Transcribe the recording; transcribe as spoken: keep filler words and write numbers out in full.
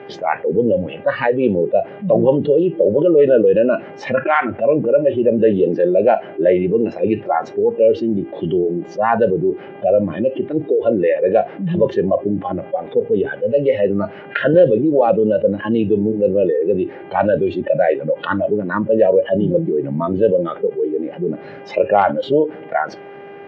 start over the moment the highway motor the home to eat over the loina loina Sarkan Karam Karamashidam the Yens and Laga Lady Bunasagi transporters in the Kudum Sada Badu Karamina Kitan Kohan Lerega Tabaks and Mapum Panapanko Yada Gahadana Kanabagi Wadunat and Hani the Moon and Valega Kanadoshi Kadai no Kanabu and Ampaya animal in a Manzeba Nako Aduna Sarkan so transport